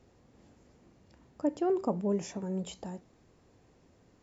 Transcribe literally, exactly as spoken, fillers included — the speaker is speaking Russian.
котенка большего мечтать